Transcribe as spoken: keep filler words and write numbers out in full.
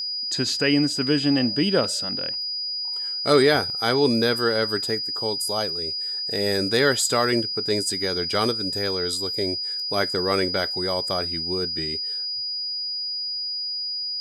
to stay in this division and beat us Sunday. Oh, yeah. I will never, ever take the Colts lightly. And they are starting to put things together. Jonathan Taylor is looking like the running back we all thought he would be.